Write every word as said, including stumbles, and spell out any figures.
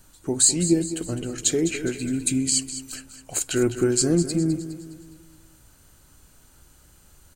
proceeded to undertake her duties of representing